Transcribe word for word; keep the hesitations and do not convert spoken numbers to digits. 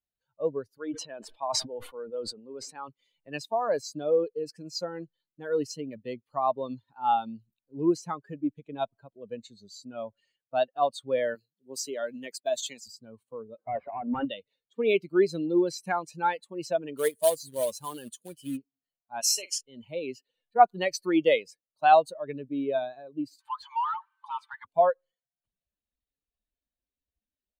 over three tenths possible for those in Lewistown. And as far as snow is concerned, not really seeing a big problem. Um, Lewistown could be picking up a couple of inches of snow, but elsewhere, we'll see our next best chance of snow for the, uh, on Monday. twenty-eight degrees in Lewistown tonight, twenty-seven in Great Falls as well as Helena, and twenty-six in Hayes. Throughout the next three days, clouds are going to be uh, at least for tomorrow. Clouds break apart.